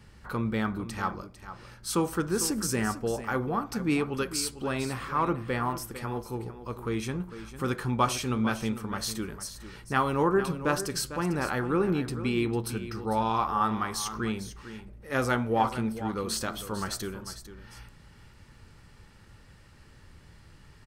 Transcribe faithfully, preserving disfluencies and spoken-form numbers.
Bamboo tablet. So for this so example, for this example, I want to I be want able to explain how to balance the chemical, chemical equation for the combustion of methane for my students. Now, in order now, to in best order explain that, I really need to be able to draw on my screen as I'm walking through those steps for my students.